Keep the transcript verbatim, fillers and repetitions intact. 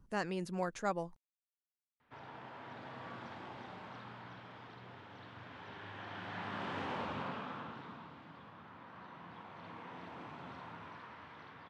That means more trouble.